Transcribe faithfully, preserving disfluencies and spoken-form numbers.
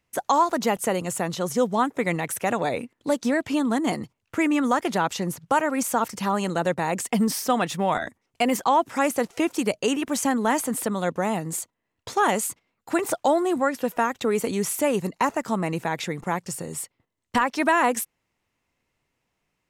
It's all the jet-setting essentials you'll want for your next getaway, like European linen, premium luggage options, buttery soft Italian leather bags, and so much more. And is all priced at fifty to eighty percent less than similar brands. Plus, Quince only works with factories that use safe and ethical manufacturing practices. Pack your bags